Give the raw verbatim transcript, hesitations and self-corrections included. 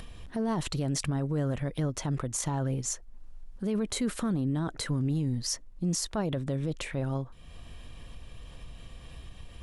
I laughed against my will at her ill-tempered sallies. They were too funny not to amuse, in spite of their vitriol.